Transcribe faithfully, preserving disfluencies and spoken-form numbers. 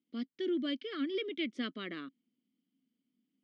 பத்து ரூபாய்க்கு அன்லிமிடெட் சாப்பாடா?